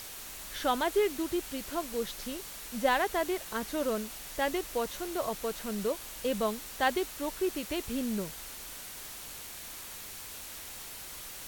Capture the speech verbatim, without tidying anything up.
সমাজের দুটি পৃথক গোষ্ঠী যারা তাদের আচরণ, তাদের পছন্দ অপছন্দ এবং তাদের প্রকৃতিতে ভিন্ন।